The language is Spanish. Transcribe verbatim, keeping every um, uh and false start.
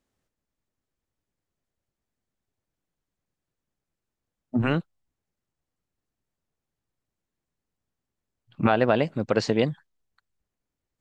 Ujú. Vale, vale, me parece bien.